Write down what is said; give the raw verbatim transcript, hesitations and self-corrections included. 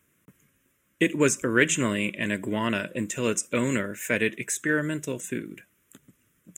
It was originally an iguana until its owner fed it experimental food.